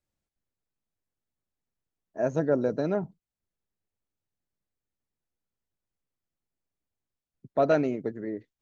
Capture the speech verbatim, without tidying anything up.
ऐसा कर लेते हैं ना। पता नहीं है कुछ भी।